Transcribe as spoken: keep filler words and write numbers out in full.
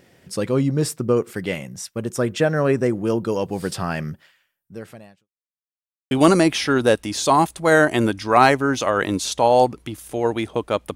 It's like, oh, you missed the boat for gains. But it's like generally they will go up over time. Their financial. We want to make sure that the software and the drivers are installed before we hook up the